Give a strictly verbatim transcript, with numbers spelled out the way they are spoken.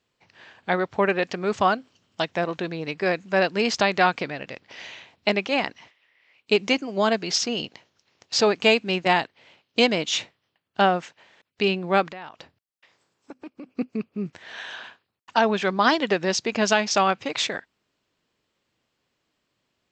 I reported it to MUFON, like that'll do me any good, but at least I documented it. And again, it didn't want to be seen. So it gave me that image of being rubbed out. I was reminded of this because I saw a picture.